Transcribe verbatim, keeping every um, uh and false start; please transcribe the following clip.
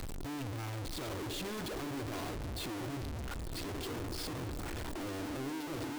he has a huge underdog to his kids. So, um, and we have to